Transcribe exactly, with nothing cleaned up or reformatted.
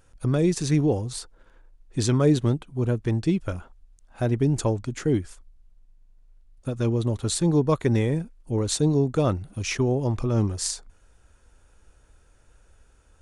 Amazed as he was, his amazement would have been deeper had he been told the truth, that there was not a single buccaneer or a single gun ashore on Palomas.